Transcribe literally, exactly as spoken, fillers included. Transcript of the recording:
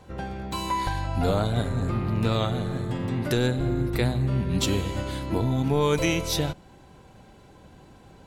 暖暖的感觉，默默地讲。